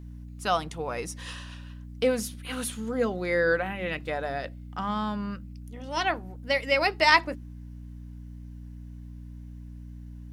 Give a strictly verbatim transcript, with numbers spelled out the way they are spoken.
selling toys. It was it was real weird. I didn't get it. Um, There's a lot of... They went back with